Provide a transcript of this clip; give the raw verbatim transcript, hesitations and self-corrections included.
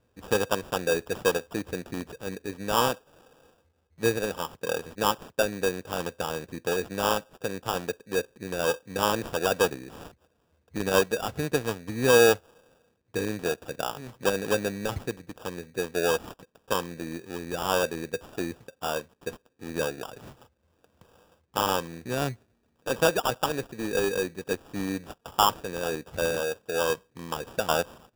sort of on Sundays to sort of suits and foods, and is not visiting hospitals, is not spending time with dying people, is not spending time with, with you know, non-celebrities. You know, I think there's a real danger to that, when, when the message becomes divorced from the reality, the truth of just real life. Um, yeah. And so I find this to be a, a, just a huge fascinating uh, for myself,